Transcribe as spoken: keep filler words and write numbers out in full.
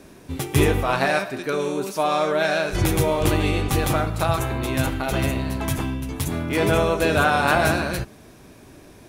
If I have to go as far as New Orleans, if I'm talking to you, honey, you know that I